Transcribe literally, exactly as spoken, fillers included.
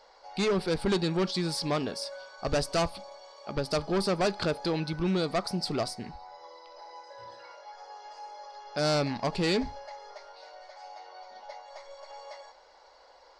Geh und erfülle den Wunsch dieses Mannes. Aber es darf, aber es darf großer Waldkräfte, um die Blume wachsen zu lassen. Ähm, okay.